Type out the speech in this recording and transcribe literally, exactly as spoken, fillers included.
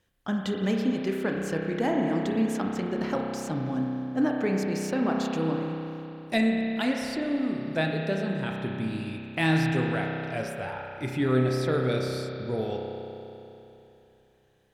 I'm do- making a difference every day. I'm doing something that helps someone. And that brings me so much joy. And I assume that it doesn't have to be as direct as that. If you're in a service role,